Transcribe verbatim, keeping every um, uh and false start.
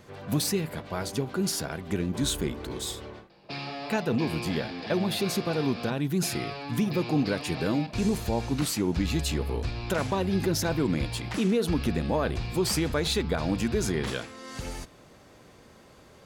você é capaz de alcançar grandes feitos. Cada novo dia é uma chance para lutar e vencer. Viva com gratidão e no foco do seu objetivo. Trabalhe incansavelmente e mesmo que demore, você vai chegar onde deseja.